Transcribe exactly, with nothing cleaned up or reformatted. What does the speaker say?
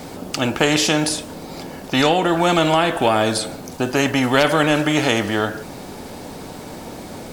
And patience, the older women likewise, that they be reverent in behavior,